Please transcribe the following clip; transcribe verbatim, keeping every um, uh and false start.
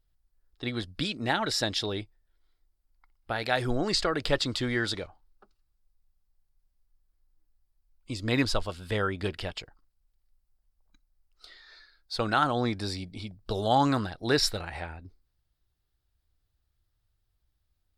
that he was beaten out, essentially, by a guy who only started catching two years ago. He's made himself a very good catcher. So not only does he, he belong on that list that I had,